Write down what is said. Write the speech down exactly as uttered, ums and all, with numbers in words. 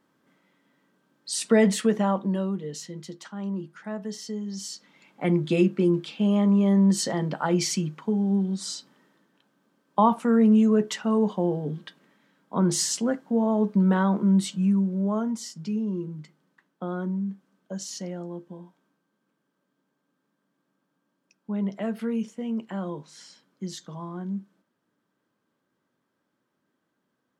spreads without notice into tiny crevices and gaping canyons and icy pools, offering you a toehold on slick-walled mountains you once deemed unassailable. When everything else is gone,